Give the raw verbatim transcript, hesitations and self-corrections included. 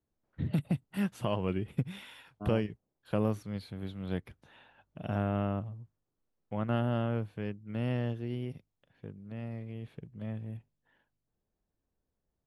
صعبة دي. اه. طيب خلاص، مش مفيش مشاكل. آه وانا في دماغي في دماغي في دماغي